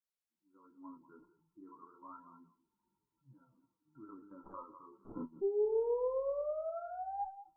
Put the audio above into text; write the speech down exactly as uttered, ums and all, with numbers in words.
we always wanted to be able to rely on, you know, really fast autofocus.